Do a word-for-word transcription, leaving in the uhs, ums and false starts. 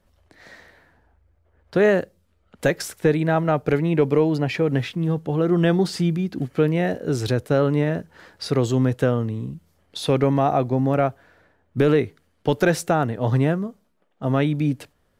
To je text, který nám na první dobrou z našeho dnešního pohledu nemusí být úplně zřetelně srozumitelný. Sodoma a Gomora byly potrestány ohněm a mají být